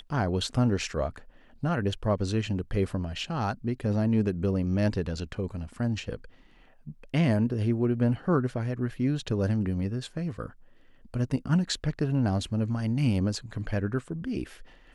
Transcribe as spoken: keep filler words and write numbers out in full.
I was thunderstruck, not at his proposition to pay for my shot, because I knew that Billy meant it as a token of friendship, and he would have been hurt if I had refused to let him do me this favor, but at the unexpected announcement of my name as a competitor for beef.